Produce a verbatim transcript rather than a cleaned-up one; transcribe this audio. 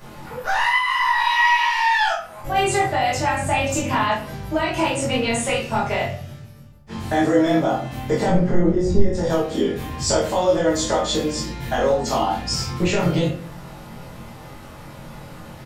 Please refer to our safety card located in your seat pocket. And remember, the cabin crew is here to help you, so follow their instructions at all times. We sure forget